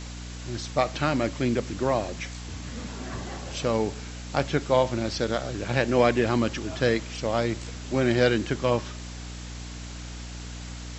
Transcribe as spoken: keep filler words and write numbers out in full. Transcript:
And it's about time I cleaned up the garage. So I took off, and I said I, I had no idea how much it would take. So I went ahead and took off